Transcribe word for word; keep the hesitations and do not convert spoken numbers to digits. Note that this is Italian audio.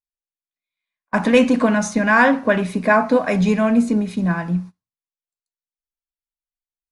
Atlético Nacional qualificato ai gironi semifinali.